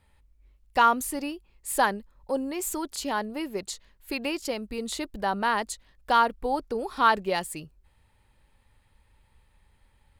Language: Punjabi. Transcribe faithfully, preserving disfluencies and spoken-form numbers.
ਕਾਮਸਕੀ ਸੰਨ ਉੱਨੀ ਸੌ ਛਿਆਨਵੇਂ ਵਿੱਚ ਫਿਡੇ ਚੈਂਪੀਅਨਸ਼ਿਪ ਦਾ ਮੈਚ ਕਾਰਪੋਵ ਤੋਂ ਹਾਰ ਗਿਆ ਸੀ।